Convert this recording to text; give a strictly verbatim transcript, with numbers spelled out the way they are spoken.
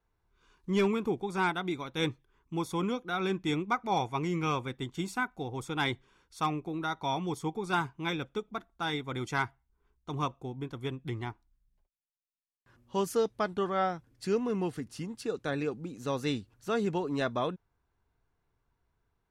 Nhiều nguyên thủ quốc gia đã bị gọi tên. Một số nước đã lên tiếng bác bỏ và nghi ngờ về tính chính xác của hồ sơ này, song cũng đã có một số quốc gia ngay lập tức bắt tay vào điều tra. Tổng hợp của biên tập viên Đình Nam. Hồ sơ Pandora chứa mười một phẩy chín triệu tài liệu bị rò rỉ do Hiệp hội Nhà báo